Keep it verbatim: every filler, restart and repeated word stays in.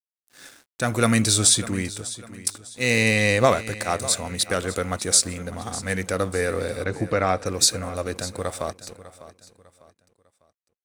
tranquillamente sostituito. E vabbè, peccato, insomma, mi spiace per Mattias Lind, ma merita davvero e recuperatelo se non l'avete ancora fatto.